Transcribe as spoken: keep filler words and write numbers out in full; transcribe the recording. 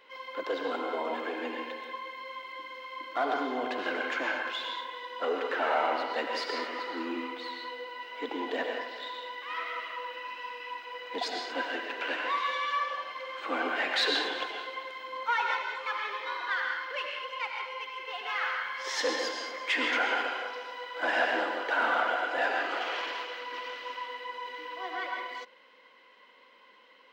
But there's one born every minute. Under the water there are traps, old cars, bedsteads, weeds, hidden depths. It's the perfect place for an accident. Sensitive children, I have no power over them.